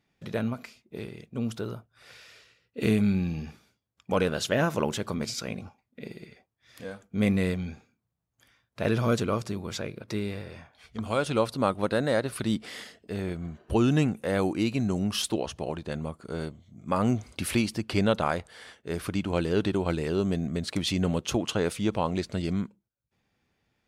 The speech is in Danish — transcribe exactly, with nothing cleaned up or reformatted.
i Danmark øh, nogle steder, øh, hvor det har været sværere at få lov til at komme med til træning. Øh, ja. Men øh, der er lidt højere til loftet i U S A, og det... Øh, Jamen højere til loftet, Mark, hvordan er det? Fordi øh, brydning er jo ikke nogen stor sport i Danmark. Øh, mange, de fleste kender dig, øh, fordi du har lavet det, du har lavet, men, men skal vi sige nummer to, tre og fire på ranglisten hjemme,